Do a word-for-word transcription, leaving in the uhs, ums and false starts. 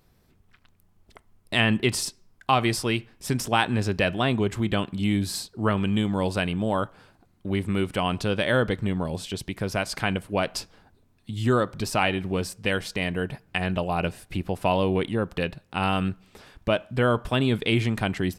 And it's obviously, since Latin is a dead language, we don't use Roman numerals anymore. We've moved on to the Arabic numerals just because that's kind of what Europe decided was their standard, and a lot of people follow what Europe did. Um, but there are plenty of Asian countries